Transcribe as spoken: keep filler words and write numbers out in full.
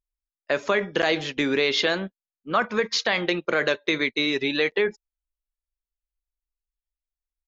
Effort drives duration, notwithstanding productivity-related